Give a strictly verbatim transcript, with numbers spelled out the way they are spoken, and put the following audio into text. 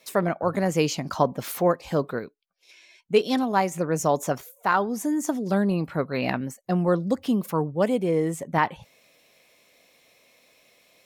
from an organization called the Fort Hill Group. They analyzed the results of thousands of learning programs and were looking for what it is that